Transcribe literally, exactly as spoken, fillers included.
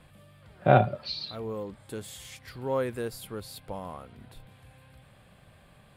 Pass. I will destroy this respond.